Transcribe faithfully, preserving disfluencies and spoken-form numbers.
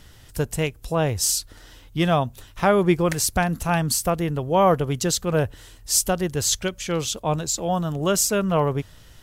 to take place. You know, how are we going to spend time studying the Word? Are we just going to study the Scriptures on its own and listen, or are we